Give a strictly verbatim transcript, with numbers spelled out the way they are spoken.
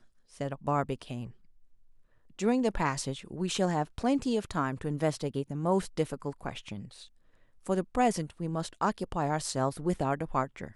said Barbicane. During the passage, we shall have plenty of time to investigate the most difficult questions. For the present, we must occupy ourselves with our departure.